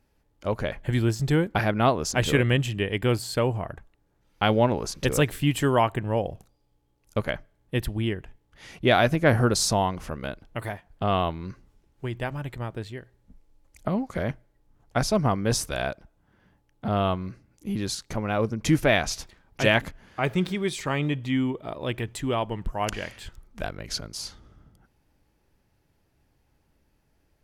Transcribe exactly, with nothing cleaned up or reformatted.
Okay. Have you listened to it? I have not listened I to it. I should have mentioned it. It goes so hard. I want to listen to it's it. It's like future rock and roll. Okay. It's weird. Yeah, I think I heard a song from it. Okay. Um, Wait, that might have come out this year. Oh, okay. I somehow missed that. Um, he just coming out with them too fast. Jack? I, I think he was trying to do uh, like a two-album project. That makes sense.